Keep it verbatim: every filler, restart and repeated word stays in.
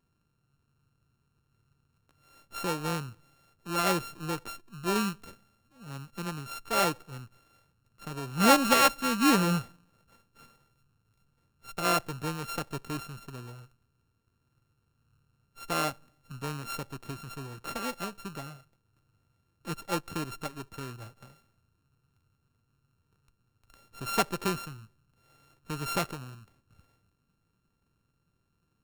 So when life looks bleak and enemies strike and trouble runs after you, stop and bring your supplications to the Lord. Stop and bring your supplications to the Lord. Cry out to God. It's okay to start your prayer that way. So supplication. Here's the second one.